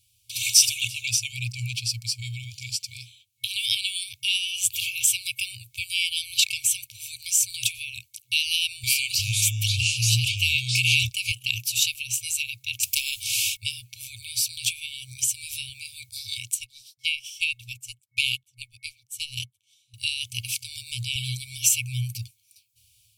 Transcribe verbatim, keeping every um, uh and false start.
Tohle si tohle tímhle sebou do tohle časopisového vydavatelství. Ano, ano, a zdrhla jsem někam úplně jinam, než kam jsem původně směřovala. Ale musím říct, že ta kreativita, což je vlastně zápletka mého původního směřování, se mi velmi hodí. Těch dvacet pět nebo i více let tady v tom mediálním segmentu.